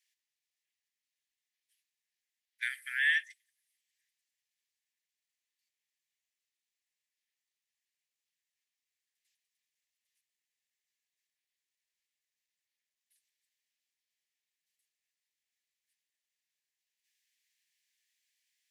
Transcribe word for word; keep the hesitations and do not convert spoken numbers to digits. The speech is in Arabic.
عادي.